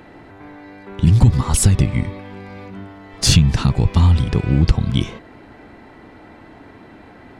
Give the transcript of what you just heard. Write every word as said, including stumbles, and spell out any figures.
淋过马赛的雨，轻踏过巴黎的梧桐叶。